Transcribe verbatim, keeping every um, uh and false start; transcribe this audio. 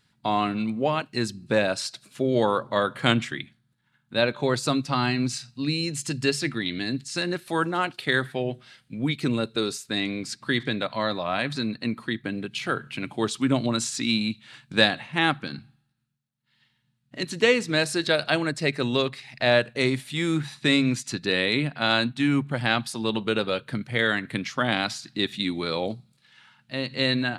on what is best for our country. That, of course, sometimes leads to disagreements, and if we're not careful, we can let those things creep into our lives and, and creep into church. And, of course, we don't want to see that happen. In today's message, I, I want to take a look at a few things today, uh, do perhaps a little bit of a compare and contrast, if you will. And, and